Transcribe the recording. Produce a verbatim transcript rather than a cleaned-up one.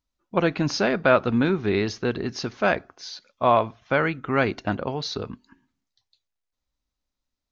What I can say about the movie is that its effects are very great and awesome.